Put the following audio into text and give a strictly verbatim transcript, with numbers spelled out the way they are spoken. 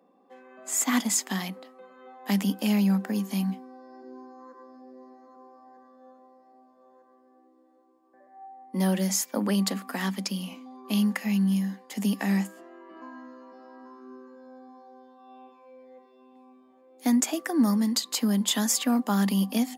satisfied by the air you're breathing. Notice the weight of gravity anchoring you to the earth. And take a moment to adjust your body if